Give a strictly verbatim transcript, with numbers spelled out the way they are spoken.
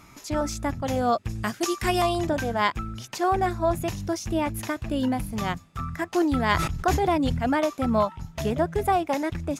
をしたこれをアフリカやインドでは貴重な宝石として扱っていますが、過去にはコブラに噛まれても解毒剤がなくて